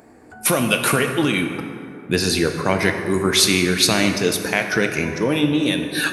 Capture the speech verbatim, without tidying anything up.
From the Crit Loop, this is your project overseer scientist, Patrick, and joining me in